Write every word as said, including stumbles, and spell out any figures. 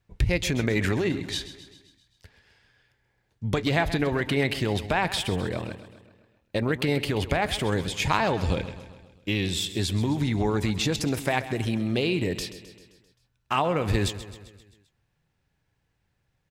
pitch in the major leagues. But you have to know Rick Ankiel's backstory on it. And Rick Ankiel's backstory of his childhood is, is movie-worthy just in the fact that he made it out of his